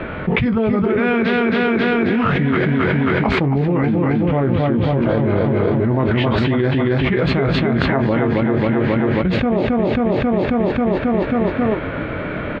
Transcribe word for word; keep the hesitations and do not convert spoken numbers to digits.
وكذا انا بقاش يا اخي اصلا موضوع المعلومات الشخصيه شيء اساسي نتحرك بس ترى ترى ترى ترى ترى ترى